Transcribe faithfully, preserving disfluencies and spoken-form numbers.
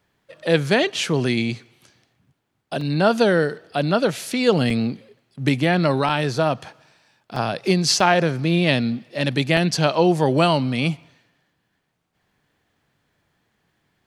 Eventually, another another feeling began to rise up uh, inside of me, and, and it began to overwhelm me.